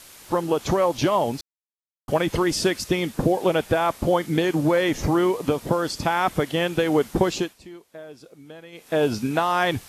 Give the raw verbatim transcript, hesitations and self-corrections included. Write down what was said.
from Latrell Jones. twenty-three sixteen Portland at that point, midway through the first half. Again, they would push it to as many as nine.